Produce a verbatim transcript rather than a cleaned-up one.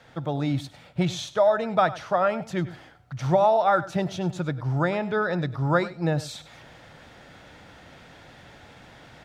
beliefs. He's starting by trying to draw our attention to the grandeur and the greatness